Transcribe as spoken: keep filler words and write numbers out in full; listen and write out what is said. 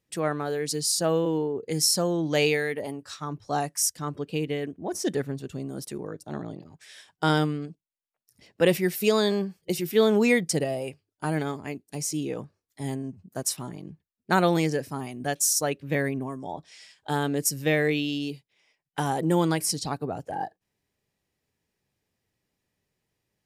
to our mothers is so is so layered and complex, complicated. What's the difference between those two words? I don't really know. Um, but if you're feeling if you're feeling weird today, I don't know. I, I see you, and that's fine. Not only is it fine, that's like very normal. Um, it's very uh, no one likes to talk about that.